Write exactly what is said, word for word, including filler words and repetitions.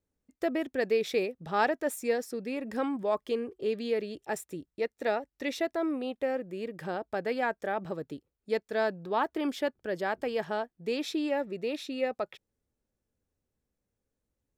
जित्तबिर् प्रदेशे भारतस्य सुदीर्घं वाक in aviary अस्ति यत्र त्रिशतं मीटर् दीर्घ पदयात्रा भवति, यत्र द्वात्रिंशत् प्रजातयः देशीय विदेशीय पक्षिणः सन्ति।